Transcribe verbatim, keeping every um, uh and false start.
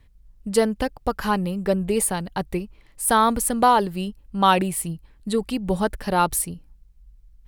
ਜਨਤਕ ਪਖਾਨੇ ਗੰਦੇ ਸਨ ਅਤੇ ਸਾਂਭ ਸੰਭਾਲ ਵੀ ਮਾੜੀ ਸੀ ਜੋ ਕੀ ਬਹੁਤ ਖ਼ਰਾਬ ਸੀ।